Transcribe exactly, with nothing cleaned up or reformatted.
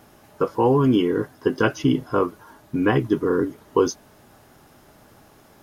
The following year, the Duchy of Magdeburg was